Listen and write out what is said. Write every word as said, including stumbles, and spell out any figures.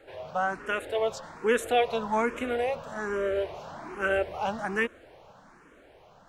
But afterwards, we started working on it, uh, uh, and, and then